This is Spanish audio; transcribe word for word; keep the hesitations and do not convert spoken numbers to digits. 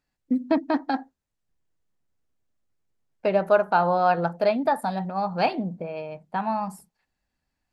Pero por favor, los treinta son los nuevos veinte. Estamos